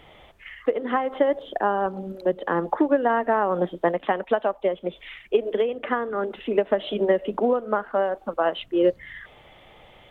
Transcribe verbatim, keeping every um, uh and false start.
beinhaltet, ähm, mit einem Kugellager, und es ist eine kleine Platte, auf der ich mich eben drehen kann und viele verschiedene Figuren mache, zum Beispiel